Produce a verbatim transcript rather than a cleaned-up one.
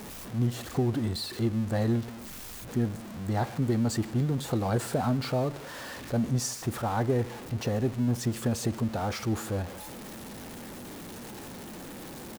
nicht gut ist, eben weil wir merken, wenn man sich Bildungsverläufe anschaut, dann ist die Frage, entscheidet man sich für eine Sekundarstufe